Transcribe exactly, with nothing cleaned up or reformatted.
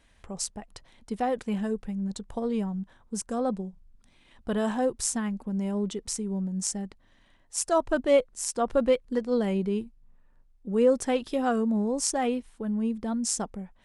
prospect, devoutly hoping that Apollyon was gullible. But her hopes sank when the old gypsy woman said, "Stop a bit, stop a bit, little lady. We'll take you home all safe when we've done supper.